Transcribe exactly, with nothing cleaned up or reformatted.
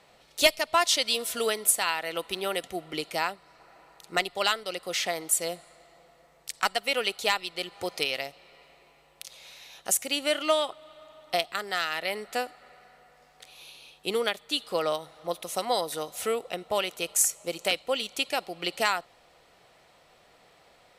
Chi è capace di influenzare l'opinione pubblica, manipolando le coscienze, ha davvero le chiavi del potere. A scriverlo è Hannah Arendt in un articolo molto famoso, Truth and Politics, Verità e Politica, pubblicato